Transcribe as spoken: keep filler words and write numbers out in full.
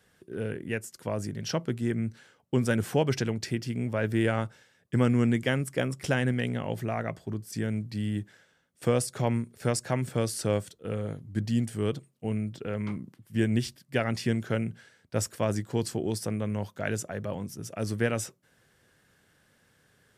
äh, jetzt quasi in den Shop begeben und seine Vorbestellung tätigen, weil wir ja immer nur eine ganz, ganz kleine Menge auf Lager produzieren, die First come, first come, first served äh, bedient wird und ähm, wir nicht garantieren können, dass quasi kurz vor Ostern dann noch geiles Ei bei uns ist. Also wer das